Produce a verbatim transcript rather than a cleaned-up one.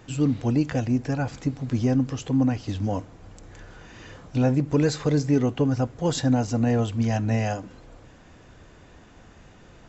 ζουν πολύ καλύτερα αυτοί που πηγαίνουν προς το μοναχισμό. Δηλαδή πολλές φορές διερωτώμεθα πώς ένας νέος, μια νέα